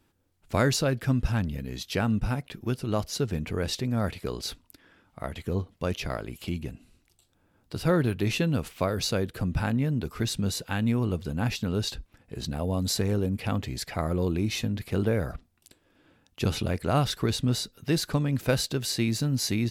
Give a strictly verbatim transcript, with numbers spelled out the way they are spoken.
Fireside Companion is jam-packed with lots of interesting articles. Article by Charlie Keegan. The third edition of Fireside Companion, the Christmas annual of The Nationalist, is now on sale in counties Carlow, Laois and Kildare. Just like last Christmas, this coming festive season sees